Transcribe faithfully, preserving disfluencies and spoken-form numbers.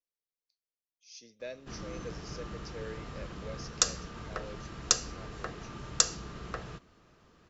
She then trained as a secretary at West Kent College, Cambridge.